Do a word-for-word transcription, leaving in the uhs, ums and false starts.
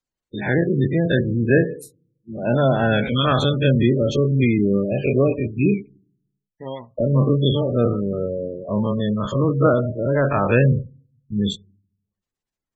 الحاجات اللي فيها تجهيزات، انا انا كمان عشان كان بيبقى شغلي اخد وقت كتير، اه انا ما كنتش اقدر، او ما ما- خلاص بقى انت راجع تعبان، مش